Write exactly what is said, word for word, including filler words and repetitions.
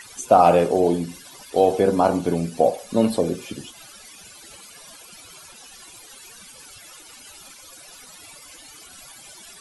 stare o, o fermarmi per un po'. Non so se ci